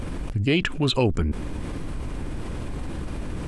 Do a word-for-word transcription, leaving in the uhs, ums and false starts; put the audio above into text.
The gate was open.